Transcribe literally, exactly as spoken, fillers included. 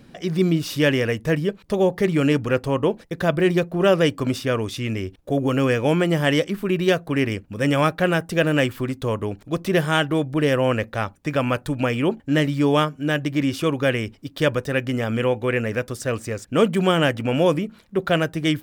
ithimi cia rĩera itariĩ tũgokerio nĩ mbura tondu ikambĩrĩria kura thaa ikũmi cia rũcinĩ. Koguo nĩ wega ũmenye harĩa iburi rĩaku rĩrĩ. Mũthenya wa kana tigana na iburi tondu gũtirĩ handũ mbura ĩroneka tiga matu mairũ na riũa na ndigiri cia ũrugarĩ ikiambatĩra nginya mĩrongo ĩrĩ na ithatũ Celsius. No Jumaa na Jumamothi ndũkanatige